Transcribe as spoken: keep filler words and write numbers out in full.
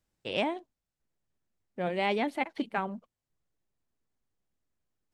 trẻ rồi ra giám sát thi công.